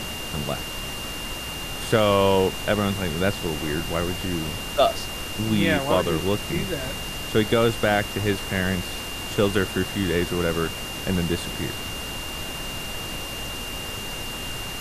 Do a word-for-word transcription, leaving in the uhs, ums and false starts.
I'm black. So everyone's like, that's a little weird. Why would you Us. leave yeah, while they're looking? That? So he goes back to his parents, chills there for a few days or whatever, and then disappears.